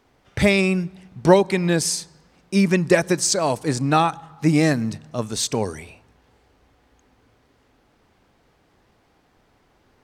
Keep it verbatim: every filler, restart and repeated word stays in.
pain, brokenness, even death itself is not the end of the story.